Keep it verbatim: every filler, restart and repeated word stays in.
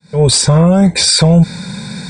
zéro cinq cent